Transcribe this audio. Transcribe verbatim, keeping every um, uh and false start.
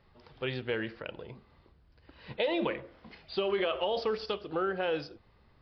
but he's very friendly. Anyway, so we got all sorts of stuff that Murr has